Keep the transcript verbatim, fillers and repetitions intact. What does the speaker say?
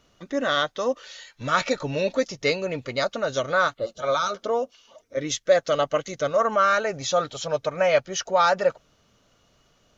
campionato, ma che comunque ti tengono impegnato una giornata. E tra l'altro, rispetto a una partita normale, di solito sono tornei a più squadre,